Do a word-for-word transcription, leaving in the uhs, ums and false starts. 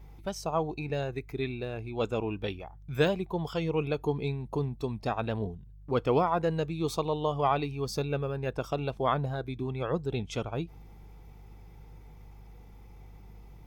فاسعوا إلى ذكر الله وذروا البيع، ذلكم خير لكم إن كنتم تعلمون. وتوعد النبي صلى الله عليه وسلم من يتخلف عنها بدون عذر شرعي